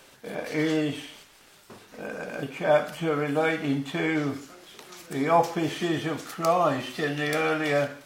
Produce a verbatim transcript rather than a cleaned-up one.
is a chapter relating to the offices of Christ in the earlier